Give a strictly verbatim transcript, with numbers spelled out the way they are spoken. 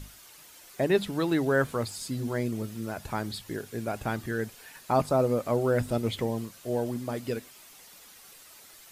And it's really rare for us to see rain within that time spirit in that time period, outside of a, a rare thunderstorm, or we might get a